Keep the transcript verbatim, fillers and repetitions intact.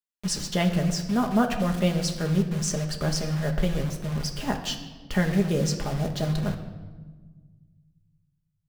Missus Jenkins, not much more famous for meekness in expressing her opinions than was Ketch, turned her gaze upon that gentleman.